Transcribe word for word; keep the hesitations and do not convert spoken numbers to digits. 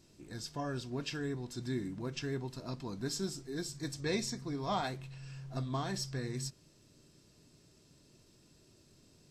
as far as what you're able to do, what you're able to upload. This is it's, it's basically like a MySpace